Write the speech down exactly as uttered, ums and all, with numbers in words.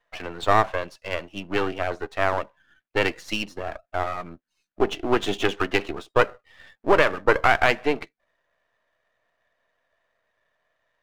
in this offense, and he really has the talent that exceeds that, um, which which is just ridiculous. But whatever. But I, I think